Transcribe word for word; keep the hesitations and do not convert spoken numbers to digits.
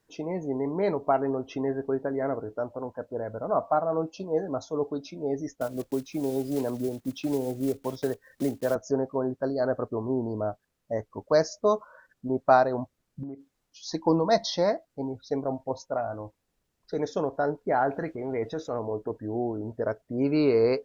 cinesi nemmeno parlino il cinese con l'italiano perché tanto non capirebbero, no, parlano il cinese ma solo coi cinesi, stando coi cinesi in ambienti cinesi e forse l'interazione con l'italiano è proprio minima. Ecco, questo mi pare un... secondo me c'è e mi sembra un po' strano. Ce ne sono tanti altri che invece sono molto più interattivi e